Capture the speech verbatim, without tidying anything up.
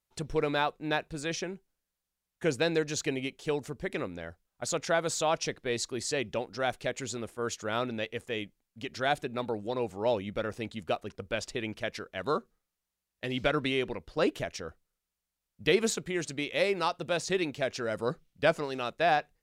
to put him out in that position, because then they're just going to get killed for picking him there. I saw Travis Sawchik basically say, don't draft catchers in the first round, and they, if they get drafted number one overall, you better think you've got like the best hitting catcher ever, and you better be able to play catcher. Davis appears to be, A, not the best hitting catcher ever, definitely not that,